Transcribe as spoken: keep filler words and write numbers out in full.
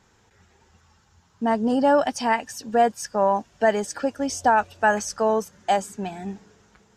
Magneto attacks Red Skull but is quickly stopped by the Skull's S-Men.